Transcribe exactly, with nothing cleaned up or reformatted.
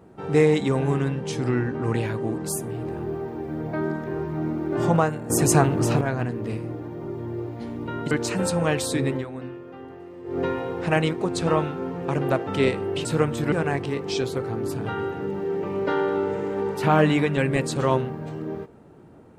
내 영혼은 주를 노래하고 있습니다. 험한 세상 살아가는데 이를 찬송할 수 있는 영혼, 하나님 꽃처럼 아름답게 비처럼 주를 변하게 주셔서 감사합니다. 잘 익은 열매처럼